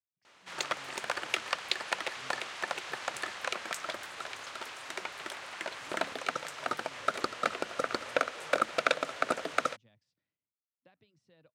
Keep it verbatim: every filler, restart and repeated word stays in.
That being said,